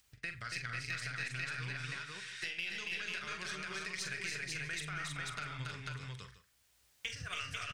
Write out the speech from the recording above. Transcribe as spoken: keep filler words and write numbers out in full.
Básicamente está determinado teniendo en cuenta, hablamos de un cohete que se requiere seis meses para montar un motor. Ese es el balance.